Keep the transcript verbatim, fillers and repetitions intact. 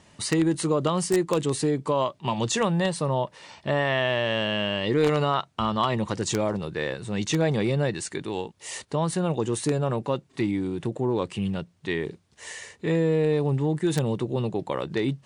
性別が男性か女性か、まあもちろんね、その、えー、いろいろな、あの、愛の形はあるので、その一概には言えないですけど、男性なのか女性なのかっていうところが気になって、えー、この同級生の男の子からで、一